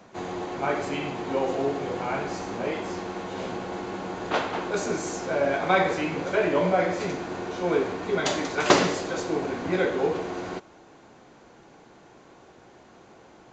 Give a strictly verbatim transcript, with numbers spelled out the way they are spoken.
magazine you all hold in your hands tonight. This is uh, a magazine, a very young magazine, which only came into existence just over a year ago.